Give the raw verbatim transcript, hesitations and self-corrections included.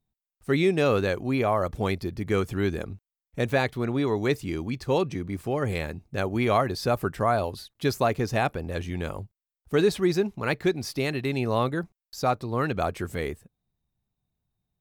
For you know that we are appointed to go through them. In fact, when we were with you, we told you beforehand that we are to suffer trials, just like has happened, as you know. For this reason, when I couldn't stand it any longer, sought to learn about your faith.